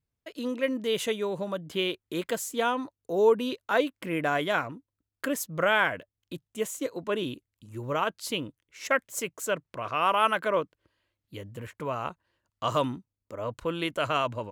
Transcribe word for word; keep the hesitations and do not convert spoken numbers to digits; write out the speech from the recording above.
भारतइङ्ग्लेण्ड्देशयोः मध्ये एकस्याम् ओ D I क्रीडायां क्रिस् ब्राड् इत्यस्य उपरि युवराज् सिङ्घ् षट् सिक्सर् प्रहारान् अकरोत्, यद्दृष्ट्वा अहं प्रफुल्लितः अभवम्।